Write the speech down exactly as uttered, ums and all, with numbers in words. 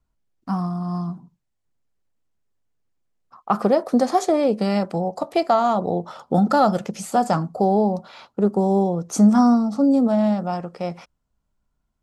아. 아 그래? 근데 사실 이게 뭐 커피가 뭐 원가가 그렇게 비싸지 않고 그리고 진상 손님을 막 이렇게